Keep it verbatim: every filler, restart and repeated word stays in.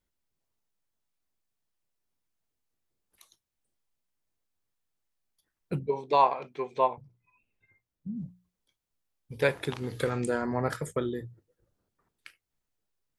الضفدع الضفدع. متأكد من الكلام ده يا عم، وانا اخاف ولا ايه؟